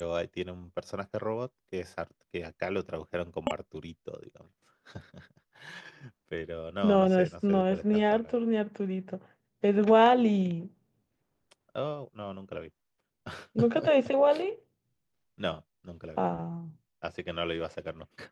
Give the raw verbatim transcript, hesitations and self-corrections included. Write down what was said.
pero ahí tiene un personaje robot que es Art, que acá lo tradujeron como Arturito, digamos. Pero no, No, no no sé, no es, sé de no cuál es ni estás hablando. Arthur ni Arturito. Es Wally. Oh, no, nunca la vi. ¿Nunca te dice Wally? No, nunca la vi. Ah, Así que no lo iba a sacar nunca.